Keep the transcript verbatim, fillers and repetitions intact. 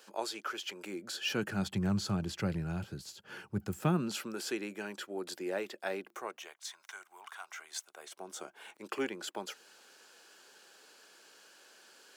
Aussie Christian gigs showcasing unsigned Australian artists, with the funds from the C D going towards the eight aid projects in third world countries that they sponsor, including sponsor.